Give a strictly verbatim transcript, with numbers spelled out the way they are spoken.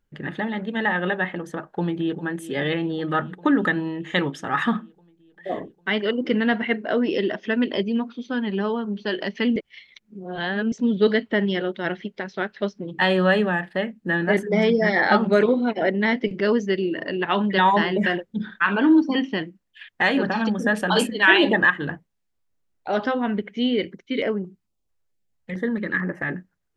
لكن الافلام القديمه لا اغلبها حلو، سواء كوميدي رومانسي اغاني ضرب، كله كان حلو بصراحه. عايز اقول لك ان انا بحب قوي الافلام القديمه، خصوصا اللي هو مسل... فيلم آه، اسمه الزوجه التانية، لو تعرفيه، بتاع سعاد حسني. ايوه ايوه عارفاه، ده من احسن اللي هي المسلسلات طبعا. اجبروها انها تتجوز ال- العمده بتاع العمده. البلد. عملوا مسلسل. ايوه لو اتعمل تفتكر مسلسل بس ايتن الفيلم كان عام. احلى. اه طبعا، بكتير بكتير قوي. الفيلم كان احلى فعلا.